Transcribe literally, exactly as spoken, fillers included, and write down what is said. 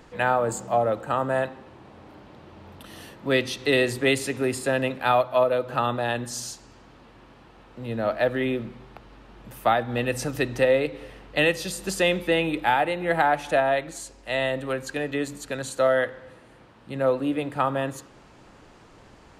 now is auto comment, which is basically sending out auto comments, you know, every five minutes of the day. And it's just the same thing. You add in your hashtags, and what it's going to do is it's going to start, you know, leaving comments